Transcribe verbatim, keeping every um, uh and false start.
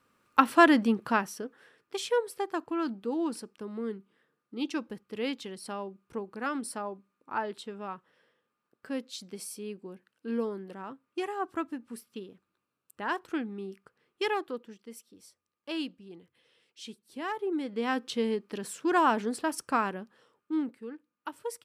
afară din casă, deși am stat acolo două săptămâni, nicio petrecere sau program sau altceva, căci, desigur, Londra era aproape pustie. Teatrul mic era totuși deschis. Ei bine, și chiar imediat ce trăsura a ajuns la scară, unchiul a fost